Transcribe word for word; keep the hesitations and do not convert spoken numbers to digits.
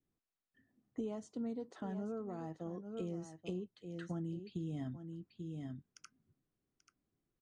The estimated time the of estimated arrival time of is eight twenty p m